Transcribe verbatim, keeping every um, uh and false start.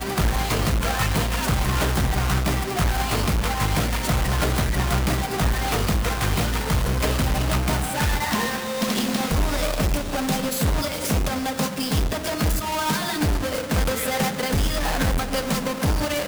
Cubre,